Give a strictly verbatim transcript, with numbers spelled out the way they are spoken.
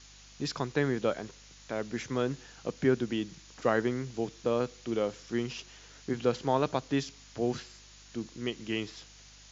Discontent with the establishment appear to be driving voter to the fringe with the smaller parties poised to make gains